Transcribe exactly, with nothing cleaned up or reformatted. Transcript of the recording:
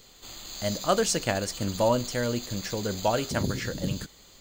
And other cicadas can voluntarily control their body temperature and increase